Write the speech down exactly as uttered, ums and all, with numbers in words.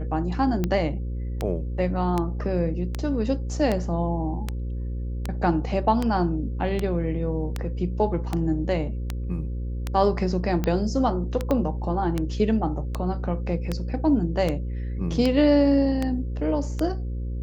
많이 하는데 어. 내가 그 유튜브 쇼츠에서 약간 대박난 알리오 올리오 그 비법을 봤는데 음. 나도 계속 그냥 면수만 조금 넣거나 아니면 기름만 넣거나 그렇게 계속 해봤는데 음. 기름 플러스